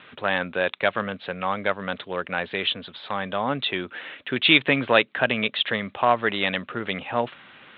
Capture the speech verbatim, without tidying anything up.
plan that governments and non-governmental organizations have signed on to to achieve things like cutting extreme poverty and improving health